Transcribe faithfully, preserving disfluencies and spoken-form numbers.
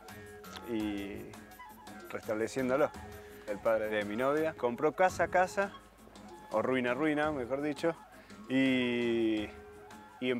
y restableciéndolo. El padre de mi novia compró casa a casa, o ruina a ruina, mejor dicho, y, y